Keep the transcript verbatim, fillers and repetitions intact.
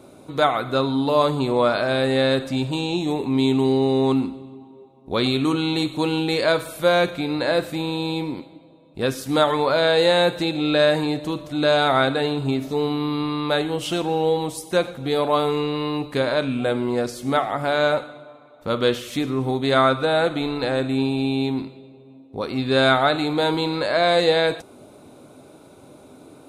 بعد الله وآياته يؤمنون ويل لكل أفاك أثيم يسمع آيات الله تتلى عليه ثم يصر مستكبرا كأن لم يسمعها فبشره بعذاب أليم وإذا علم من آيات